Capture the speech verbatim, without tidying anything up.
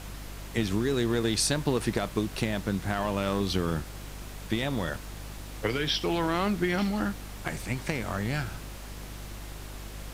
is really, really simple if you got Boot Camp and Parallels or VMware. Are they still around, VMware? I think they are, yeah.